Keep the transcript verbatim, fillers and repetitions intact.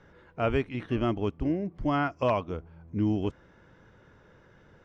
avec écrivain breton point org. Nous